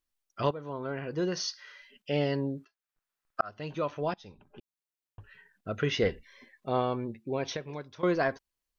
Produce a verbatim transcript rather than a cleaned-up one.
I hope everyone learned how to do this, and uh, thank you all for watching. I appreciate it. Um, if you want to check more tutorials, I have